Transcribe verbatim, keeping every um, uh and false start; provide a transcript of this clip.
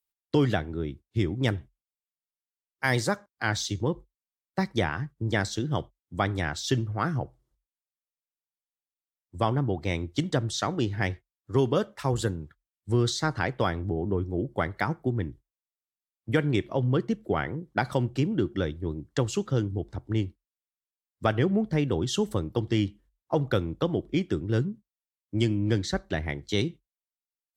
Tôi là người hiểu nhanh. Isaac Asimov, tác giả, nhà sử học và nhà sinh hóa học. Vào năm một nghìn chín trăm sáu mươi hai, Robert Townsend vừa sa thải toàn bộ đội ngũ quảng cáo của mình. Doanh nghiệp ông mới tiếp quản đã không kiếm được lợi nhuận trong suốt hơn một thập niên. Và nếu muốn thay đổi số phận công ty, ông cần có một ý tưởng lớn, nhưng ngân sách lại hạn chế.